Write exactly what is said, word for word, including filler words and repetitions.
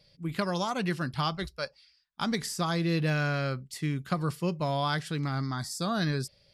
we cover a lot of different topics, but I'm excited uh, to cover football. Actually, my, my son is